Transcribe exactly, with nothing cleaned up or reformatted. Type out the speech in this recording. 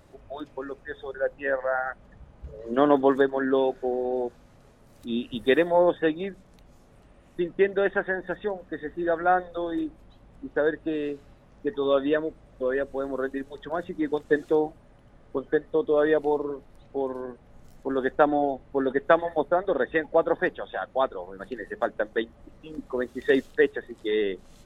muy con los pies sobre la tierra, no nos volvemos locos y, y queremos seguir sintiendo esa sensación, que se siga hablando y, y saber que, que todavía todavía podemos rendir mucho más y que contento contento todavía por por por lo que estamos por lo que estamos mostrando recién cuatro fechas, o sea, cuatro, imagínense, faltan veinticinco, veintiséis fechas, así que